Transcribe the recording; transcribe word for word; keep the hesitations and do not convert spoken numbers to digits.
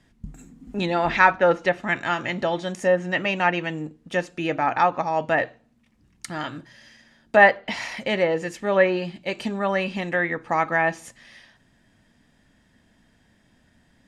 you know, have those different um, indulgences. And it may not even just be about alcohol, but, um, but it is, it's really, it can really hinder your progress.